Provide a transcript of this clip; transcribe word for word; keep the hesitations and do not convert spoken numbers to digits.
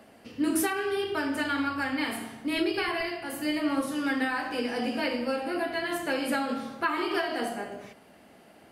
नुकसानही पंचनामा करण्यास नेहमी कार्यरत असलेले महसूल मंडळातील अधिकारी वर्ग घटनास्थळी जाऊन पाहणी करत असतात।